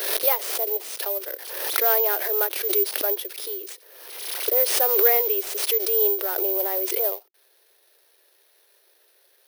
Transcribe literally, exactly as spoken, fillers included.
Yes, said Missus Tulliver, drawing out her much-reduced bunch of keys. There's some brandy Sister Dean brought me when I was ill.